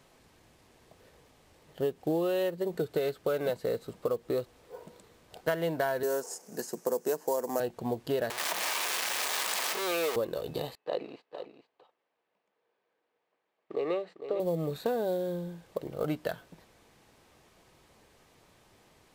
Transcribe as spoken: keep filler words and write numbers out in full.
Recuerden que ustedes pueden hacer sus propios calendarios de su propia forma y como quieran. Y bueno, ya está listo, listo. En esto vamos a... Bueno, ahorita